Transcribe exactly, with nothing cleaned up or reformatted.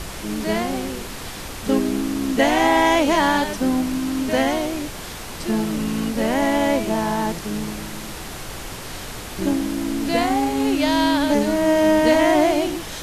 Tum